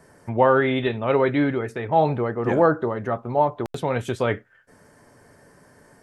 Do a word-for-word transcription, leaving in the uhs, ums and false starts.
I'm worried and what do I do? Do I stay home? Do I go to yeah. work? Do I drop them off? Do this one is just like,